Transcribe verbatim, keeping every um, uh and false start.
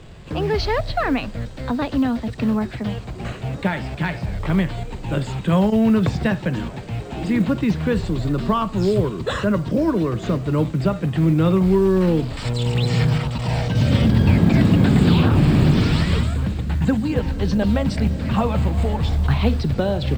English and charming. I'll let you know if that's gonna work for me. Guys, guys, come here. The Stone of Stefano. So you put these crystals in the proper order, then a portal or something opens up into another world. The wheel is an immensely powerful force. I hate to burst your